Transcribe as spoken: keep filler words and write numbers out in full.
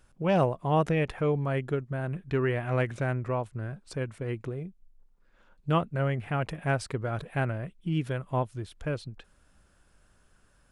"Well, are they at home, my good man?" Darya Alexandrovna said vaguely, not knowing how to ask about Anna, even of this peasant.